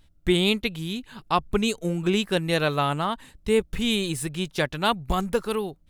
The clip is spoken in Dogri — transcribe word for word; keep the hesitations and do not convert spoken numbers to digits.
पेंट गी अपनी उंगली कन्नै रलाना ते फ्ही इसगी चट्टना बंद करो।